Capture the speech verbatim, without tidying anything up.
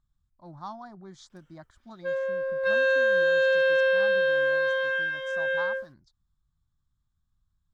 Oh, how I wish that the explanation could come to your ears just as candidly as the thing itself happened.